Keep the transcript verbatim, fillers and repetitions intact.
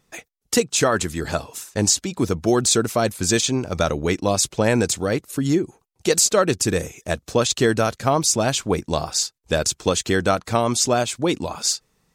Take charge of your health and speak with a board-certified physician about a weight loss plan that's right for you. Get started today at plushcare.com slash weight loss. That's plushcare.com slash weight loss.